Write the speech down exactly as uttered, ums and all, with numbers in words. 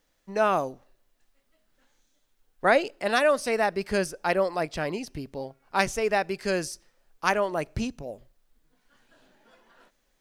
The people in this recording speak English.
No. Right? And I don't say that because I don't like Chinese people. I say that because I don't like people.